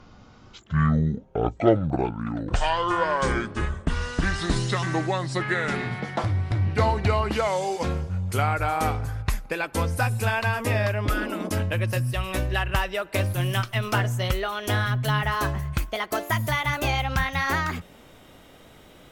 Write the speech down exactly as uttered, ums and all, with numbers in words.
Estiu a Com Ràdio. Alright, this is Chando once again. Yo, yo, yo, Clara, de la cosa clara, mi hermano. La recepción es la radio que suena en Barcelona. Clara, de la cosa clara, mi hermana.